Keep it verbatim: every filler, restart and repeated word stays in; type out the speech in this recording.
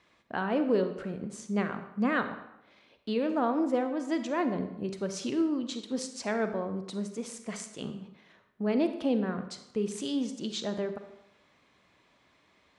I will, Prince. Now, now. Ere long there was the dragon. It was huge, it was terrible, it was disgusting. When it came out, they seized each other by